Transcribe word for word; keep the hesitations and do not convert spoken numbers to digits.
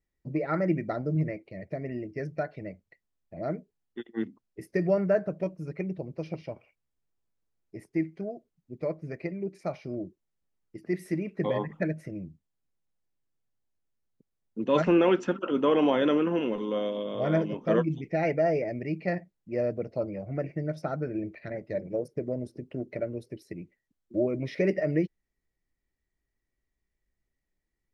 تطبيق عملي بيبقى عندهم هناك، يعني تعمل الامتياز بتاعك هناك. تمام. مم. ستيب واحد ده انت بتقعد تذاكر له تمنتاشر شهر. ستيب اتنين بتقعد تذاكر له تسع شهور. ستيب تلاتة بتبقى اه هناك ثلاث سنين. انت اصلا ناوي تسافر لدولة معينة منهم ولا وانا ما التارجت قررتش؟ بتاعي بقى يا امريكا يا بريطانيا، هما الاثنين نفس عدد الامتحانات، يعني اللي هو ستيب واحد وستيب اتنين والكلام ده وستيب تلاتة. ومشكله امريكا